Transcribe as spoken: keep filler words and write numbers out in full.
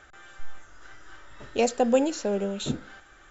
я с тобой не ссорилась